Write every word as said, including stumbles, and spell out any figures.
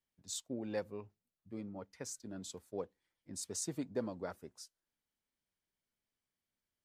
at the school level, doing more testing and so forth in specific demographics.